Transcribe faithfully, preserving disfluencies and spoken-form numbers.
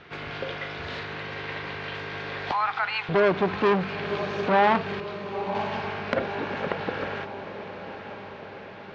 और करीब दो चुटकी सौंफ,